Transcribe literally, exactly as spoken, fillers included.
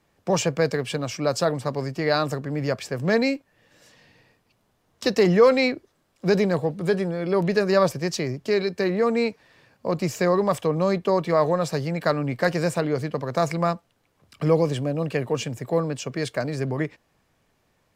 πώς επέτρεψε να σου λατσάρουν στα αποδυτήρια άνθρωποι μη διαπιστευμένοι. Και τελειώνει, δεν την έχω, δεν την, λέω μπείτε να διαβάσετε έτσι, και τελειώνει ότι θεωρούμε αυτονόητο ότι ο αγώνας θα γίνει κανονικά και δεν θα λιωθεί το πρωτάθλημα λόγω δυσμενών καιρικών συνθήκων με τις οποίες κανείς δεν μπορεί